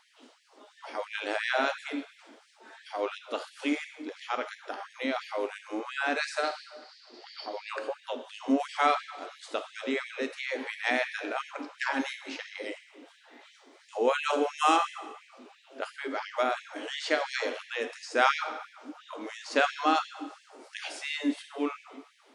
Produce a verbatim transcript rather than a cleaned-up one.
حول الهياكل، حول التخطيط للحركة التعاونية، حول الممارسة، حول الخطة الطموحة المستقبلية والتي في نهاية الأمر تعني بشيئين: أولهما تخفيف أحوال المعيشة وهي قضية الساعة، ومن ثم تحسين سبل